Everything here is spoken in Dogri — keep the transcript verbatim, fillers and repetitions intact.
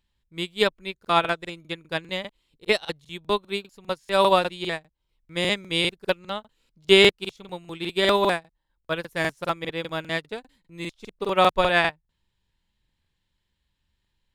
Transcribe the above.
मिगी अपनी कारा दे इंजन कन्नै एह् अजीबो-गरीब समस्या होआ दी ऐ। में मेद करनां जे एह् किश ममूली गै होऐ, पर सैह्सा मेरे मनै च निश्चत तौरा पर ऐ।